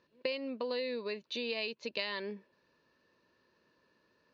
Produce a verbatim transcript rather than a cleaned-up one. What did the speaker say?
Bin Blue with G eight again.